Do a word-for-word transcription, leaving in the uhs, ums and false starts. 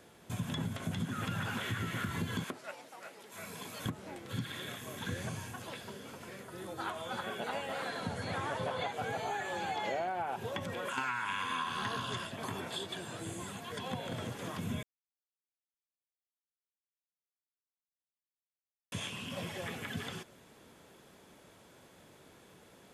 Yeah. Ah.